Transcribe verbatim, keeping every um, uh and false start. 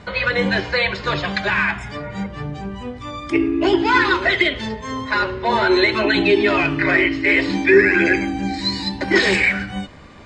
Not even in the same social class. Au revoir, peasants! Have fun living in your crazy spoons.